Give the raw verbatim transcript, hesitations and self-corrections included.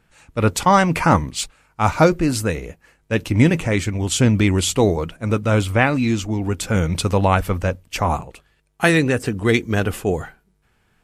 But a time comes, a hope is there, that communication will soon be restored and that those values will return to the life of that child. I think that's a great metaphor.